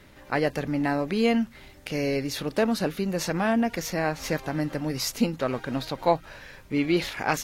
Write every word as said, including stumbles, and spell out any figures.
haya terminado bien, que disfrutemos el fin de semana, que sea ciertamente muy distinto a lo que nos tocó vivir hace